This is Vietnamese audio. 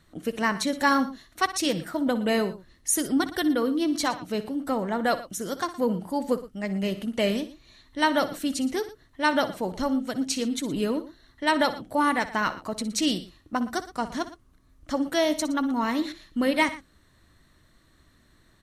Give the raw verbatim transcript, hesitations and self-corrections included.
việc làm chưa cao, phát triển không đồng đều, sự mất cân đối nghiêm trọng về cung cầu lao động giữa các vùng, khu vực, ngành nghề kinh tế. Lao động phi chính thức, lao động phổ thông vẫn chiếm chủ yếu, lao động qua đào tạo có chứng chỉ, bằng cấp còn thấp. Thống kê trong năm ngoái mới đạt